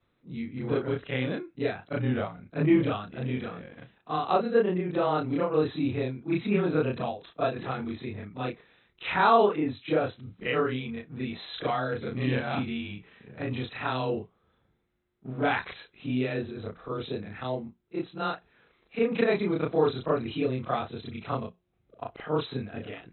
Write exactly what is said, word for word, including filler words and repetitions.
You you work with Kanan? Yeah. A New Dawn. A New Dawn. A New Dawn. Yeah, yeah, yeah. Uh, other than a New Dawn, we don't really see him. We see him as an adult by the time we see him. Like, Cal is just bearing the scars of G T D yeah. and just how wrecked he is as a person, and how it's not him connecting with the Force as part of the healing process to become a, a person again.